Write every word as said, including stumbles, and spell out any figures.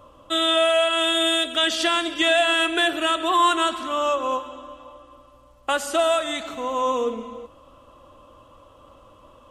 قشنگ مهربانت رو عصایی کن